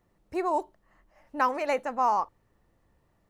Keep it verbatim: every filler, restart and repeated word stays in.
พี่บุ๊กน้องมีอะไรจะบอก